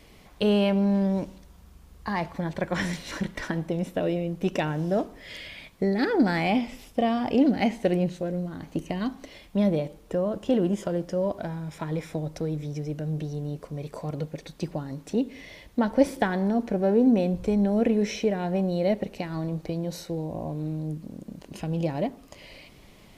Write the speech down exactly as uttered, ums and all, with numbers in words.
E, ah, ecco un'altra cosa importante, mi stavo dimenticando. La maestra, il maestro di informatica mi ha detto che lui di solito uh, fa le foto e i video dei bambini come ricordo per tutti quanti, ma quest'anno probabilmente non riuscirà a venire perché ha un impegno suo um, familiare